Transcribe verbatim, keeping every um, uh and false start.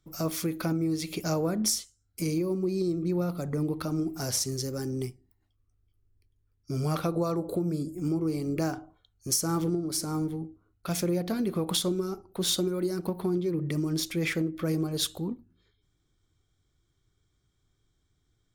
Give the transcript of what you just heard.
Africa Music Awards ey'omuyimbi wa kadongo kamu asinze banne. Mu mwaka gwa lukumi mu lwenda nsanvu mu musanvu Kafero yatandika okusoma ku ssomero lya Nkokonjeru Demonstration Primary School